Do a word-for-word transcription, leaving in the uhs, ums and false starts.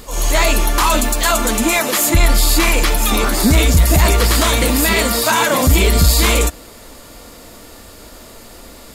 They, all you ever hear is hear the shit. Niggas pass the blunt, they mad if I don't hear the shit.